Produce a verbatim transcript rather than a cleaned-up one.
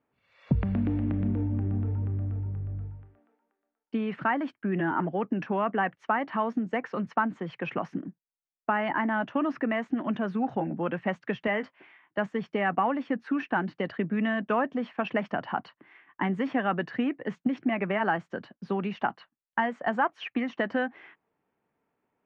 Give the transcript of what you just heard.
Die Freilichtbühne am Roten Tor bleibt zweitausendsechsundzwanzig geschlossen. Bei einer turnusgemäßen Untersuchung wurde festgestellt, dass sich der bauliche Zustand der Tribüne deutlich verschlechtert hat. Ein sicherer Betrieb ist nicht mehr gewährleistet, so die Stadt. Als Ersatzspielstätte